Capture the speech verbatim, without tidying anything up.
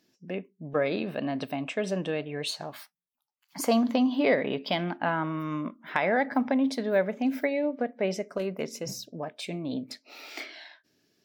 be brave and adventurous and do it yourself. Same thing here. You can um, hire a company to do everything for you, but basically this is what you need.